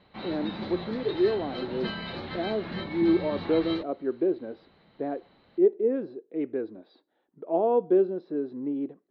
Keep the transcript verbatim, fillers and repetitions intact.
And what you need to realize is, as you are building up your business, that it is a business. All businesses need